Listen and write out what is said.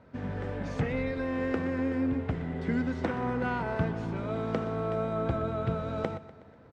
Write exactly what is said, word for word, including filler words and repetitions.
Sailing to the starlight sun.